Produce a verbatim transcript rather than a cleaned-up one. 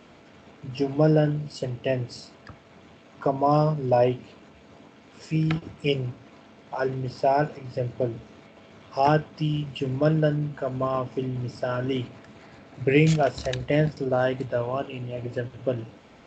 जुमलन sentence कमा like फी इन अलमिसाल example हाती जुमलन कमा fill मिसाली bring a sentence like the one in example